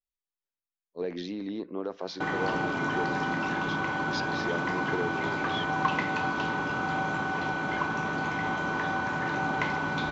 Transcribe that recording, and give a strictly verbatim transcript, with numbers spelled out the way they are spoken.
L'exili no era fàcil per a la majoria dels jutges, especialment per als dones.